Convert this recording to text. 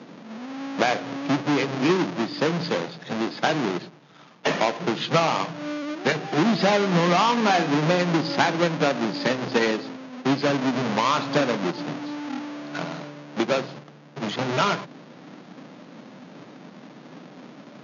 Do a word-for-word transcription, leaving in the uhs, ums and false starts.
But if we engage the senses in the service of Krishna, then we shall no longer remain the servant of the senses, we shall be the master of the senses. Uh, because we shall not